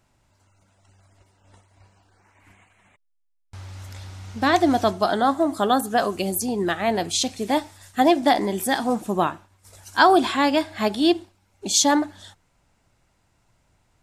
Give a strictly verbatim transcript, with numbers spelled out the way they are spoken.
بعد ما طبقناهم خلاص بقوا جاهزين معانا بالشكل ده، هنبدأ نلزقهم في بعض. اول حاجة هجيب الشمع